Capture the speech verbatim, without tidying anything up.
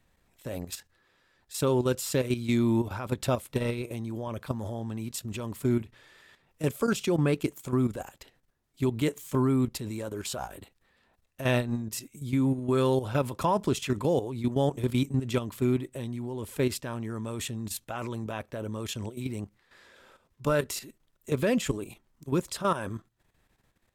things. So let's say you have a tough day and you want to come home and eat some junk food. At first, you'll make it through that. You'll get through to the other side. And you will have accomplished your goal. You won't have eaten the junk food, and you will have faced down your emotions, battling back that emotional eating. But eventually, with time,